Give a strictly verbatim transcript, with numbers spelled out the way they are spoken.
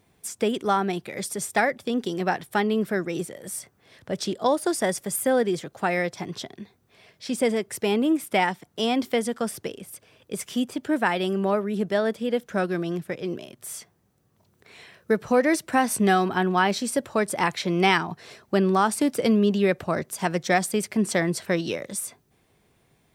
state lawmakers to start thinking about funding for raises. But she also says facilities require attention. She says expanding staff and physical space is key to providing more rehabilitative programming for inmates. Reporters press Noem on why she supports action now, when lawsuits and media reports have addressed these concerns for years.